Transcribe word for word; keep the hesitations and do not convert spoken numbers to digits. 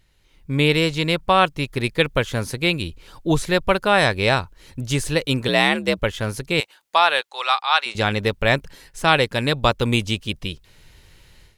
मेरे जनेहे भारती क्रिकट प्रशंसकें गी उसलै भड़काया गेआ जिसलै इंग्लैंड दे प्रशंसकें भारत कोला हारी जाने दे परैंत्त साढ़े कन्नै बदतमीजी कीती।